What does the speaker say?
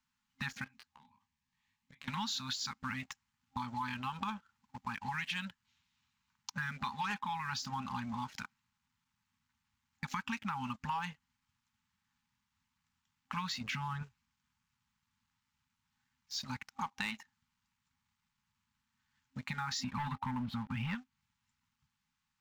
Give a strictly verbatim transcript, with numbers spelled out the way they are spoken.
different home. We can also separate by wire number or by origin, um, but wire caller is the one I'm after. If I click now on apply, close the drawing, select update, we can now see all the columns over here.